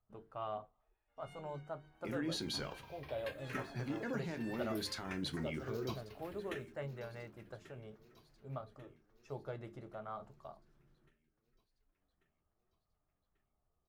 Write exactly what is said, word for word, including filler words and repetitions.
Introduce himself. Have you ever had one of those times when you heard of こういうところに行きたいんだよねって言った人にうまく紹介できるかなとか。